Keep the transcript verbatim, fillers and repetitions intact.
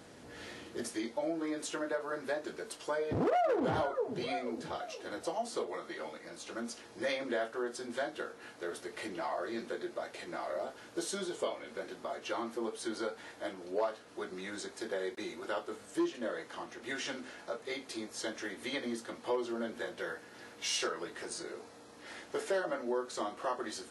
It's the only instrument ever invented that's played without being touched, and it's also one of the only instruments named after its inventor. There's the Kinari, invented by Kinara, the sousaphone, invented by John Philip Sousa, and what would music today be without the visionary contribution of eighteenth century Viennese composer and inventor Shirley Kazoo? The theremin works on properties of